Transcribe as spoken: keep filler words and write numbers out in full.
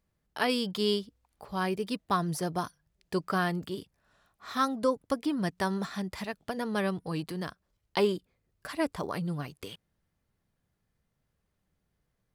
ꯑꯩꯒꯤ ꯈ꯭ꯋꯥꯏꯗꯒꯤ ꯄꯥꯝꯖꯕ ꯗꯨꯀꯥꯟꯒꯤ ꯍꯥꯡꯗꯣꯛꯄꯒꯤ ꯃꯇꯝ ꯍꯟꯊꯔꯛꯄꯅ ꯃꯔꯝ ꯑꯣꯏꯗꯨꯅ ꯑꯩ ꯈꯔ ꯊꯋꯥꯏ ꯅꯨꯡꯉꯥꯏꯇꯦ꯫